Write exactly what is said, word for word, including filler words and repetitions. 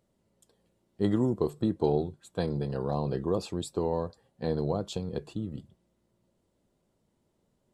A group of people standing around a grocery store and watching a T V.